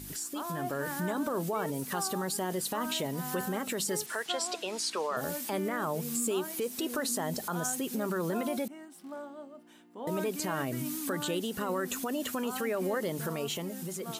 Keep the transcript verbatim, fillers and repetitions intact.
Sleep Number, number one in customer satisfaction with mattresses purchased in-store. And now, save fifty percent on the Sleep Number limited limited time. For J D Power twenty twenty-three award information, visit